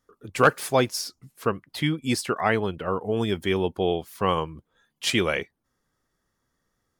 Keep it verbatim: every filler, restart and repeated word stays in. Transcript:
direct flights from to Easter Island are only available from Chile.